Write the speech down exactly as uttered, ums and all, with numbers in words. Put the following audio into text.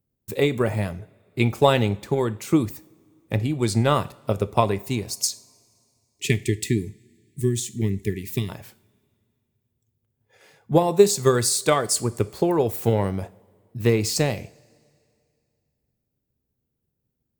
Abraham, inclining toward truth, and he was not of the polytheists. Chapter two, verse one thirty-five. While this verse starts with the plural form, they say,